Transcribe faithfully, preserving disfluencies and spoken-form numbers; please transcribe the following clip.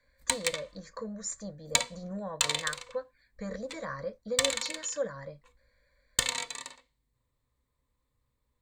Vertere il combustibile di nuovo in acqua per liberare l'energia solare.